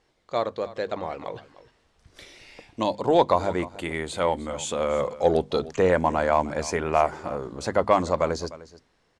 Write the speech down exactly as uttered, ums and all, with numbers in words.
kauratuotteita maailmalle. No ruokahävikki, se on myös ö, ollut teemana ja esillä ö, sekä kansainvälisesti